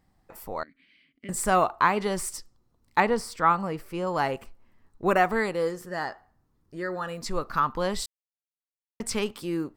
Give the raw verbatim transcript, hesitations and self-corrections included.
for. And so I just, I just strongly feel like whatever it is that you're wanting to accomplish, it's going to take you